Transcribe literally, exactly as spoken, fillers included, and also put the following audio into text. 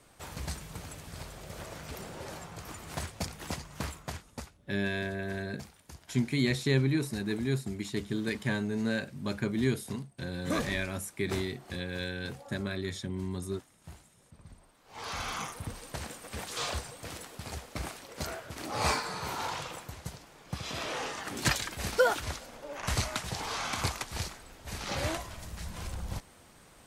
Ee, çünkü yaşayabiliyorsun, edebiliyorsun. Bir şekilde kendine bakabiliyorsun. Ee, eğer askeri e, temel yaşamımızı